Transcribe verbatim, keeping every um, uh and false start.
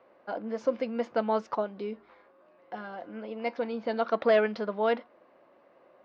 Uh, there's something Mister Moz can't do. Uh, next one, you need to knock a player into the void.